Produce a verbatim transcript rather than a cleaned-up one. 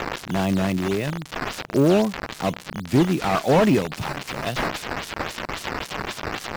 nine ninety A M, or a video, our audio podcast